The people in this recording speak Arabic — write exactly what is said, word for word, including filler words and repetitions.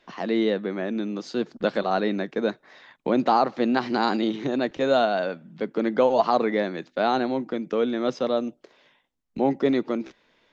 حاليا بما ان الصيف داخل علينا كده، وانت عارف ان احنا يعني هنا كده بيكون الجو حر جامد، فيعني ممكن تقول لي مثلا ممكن يكون